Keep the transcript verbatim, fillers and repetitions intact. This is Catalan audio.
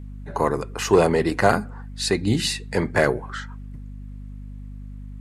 El rècord sud-americà segueix en peu.